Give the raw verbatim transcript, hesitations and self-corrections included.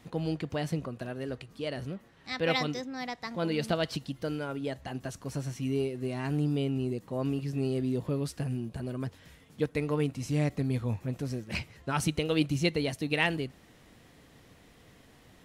común que puedas encontrar de lo que quieras, ¿no? Ah, pero, pero cuando, antes no era tan Cuando común. Yo estaba chiquito no había tantas cosas así de, de anime, ni de cómics, ni de videojuegos tan, tan normal. Yo tengo veintisiete, mijo. Entonces, no, sí tengo veintisiete, ya estoy grande.